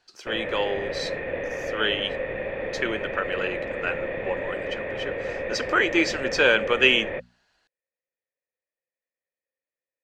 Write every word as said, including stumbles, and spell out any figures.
Three goals, three, two in the Premier League, and then one more in the Championship. That's a pretty decent return, but the